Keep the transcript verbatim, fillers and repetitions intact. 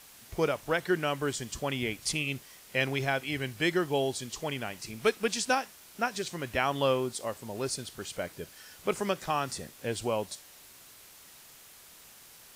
put up record numbers in twenty eighteen, and we have even bigger goals in twenty nineteen. But but just not not just from a downloads or from a listens perspective, but from a content as well.